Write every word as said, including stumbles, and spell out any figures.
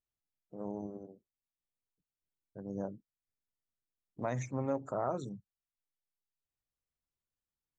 Eu, tá ligado? Mas no meu caso,